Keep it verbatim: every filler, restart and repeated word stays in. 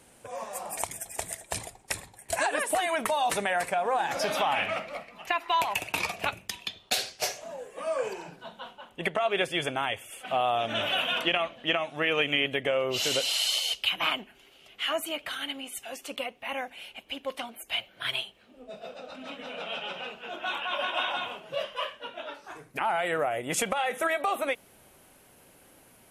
I'm just playing with balls, America. Relax, it's fine. Tough ball. Tough. You could probably just use a knife. Um, you don't. You don't really need to go through the. Shh, Kevin. How's the economy supposed to get better if people don't spend money? All right, you're right. You should buy three of both of these.